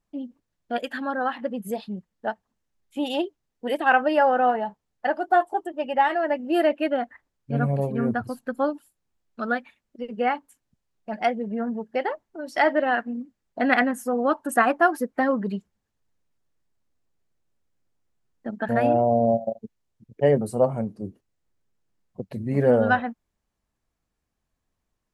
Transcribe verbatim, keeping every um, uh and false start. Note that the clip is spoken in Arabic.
فلقيتها مره واحده بتزحني، لا في ايه، ولقيت عربيه ورايا. انا كنت هتخطف يا جدعان وانا كبيره كده. يا يا رب نهار في اليوم ابيض. ده خفت خوف والله. رجعت، كان قلبي بينبض كده ومش قادره. انا انا صوتت ساعتها وسبتها وجريت. انت متخيل؟ آه، تخيل بصراحة انت كنت كبيرة. الواحد